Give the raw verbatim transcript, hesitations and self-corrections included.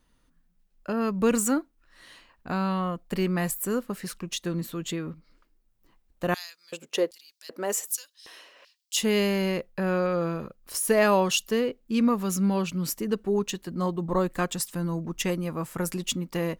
А, бърза. А, три месеца, в изключителни случаи трае между четири и пет месеца, че а, все още има възможности да получат едно добро и качествено обучение в различните